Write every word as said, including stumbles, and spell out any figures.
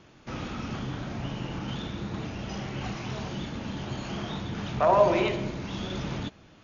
Oh, in.